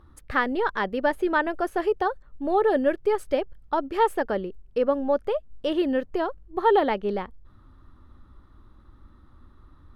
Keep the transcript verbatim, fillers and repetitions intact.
ସ୍ଥାନୀୟ ଆଦିବାସୀମାନଙ୍କ ସହିତ ମୋର ନୃତ୍ୟ ଷ୍ଟେପ୍ ଅଭ୍ୟାସ କଲି ଏବଂ ମୋତେ ଏହି ନୃତ୍ୟ ଭଲ ଲାଗିଲା।